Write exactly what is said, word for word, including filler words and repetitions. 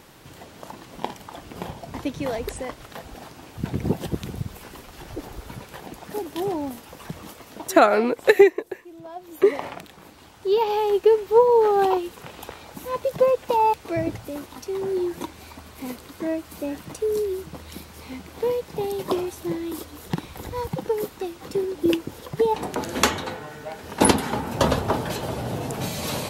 I think he likes it. Good boy. Tongue. He loves it. Yay, good boy. Happy birthday. Birthday to you. Happy birthday to you. Happy birthday, dear Smiley. Happy birthday to you. Yeah.